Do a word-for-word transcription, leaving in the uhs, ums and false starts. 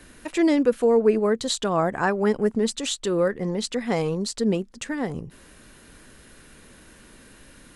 Afternoon before we were to start, I went with Mister Stewart and Mister Haynes to meet the train.